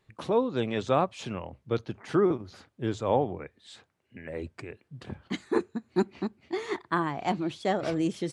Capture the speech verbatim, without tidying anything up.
Clothing is optional, but the truth is always naked. I am Michelle Alicia